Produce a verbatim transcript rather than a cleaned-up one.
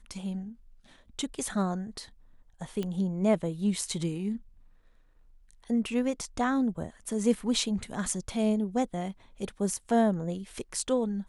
to him, took his hand, a thing he never used to do, and drew it downwards as if wishing to ascertain whether it was firmly fixed on.